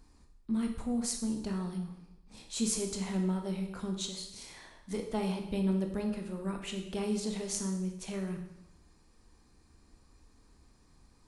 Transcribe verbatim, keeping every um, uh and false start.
"My poor sweet darling," she said to her mother, who, conscious that they had been on the brink of a rupture, gazed at her son with terror.